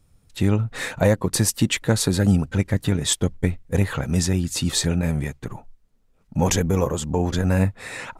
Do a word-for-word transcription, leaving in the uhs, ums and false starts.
a jako cestička se za ním klikatily stopy, rychle mizející v silném větru. Moře bylo rozbouřené